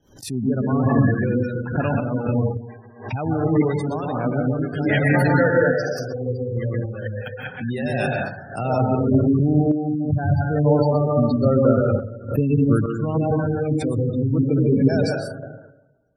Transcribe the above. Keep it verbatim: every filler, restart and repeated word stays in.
to get them on. I don't know how we will be responding. I don't know. Yeah. Uh, the new pastor also started a thing for Trump, so he was going to be the best.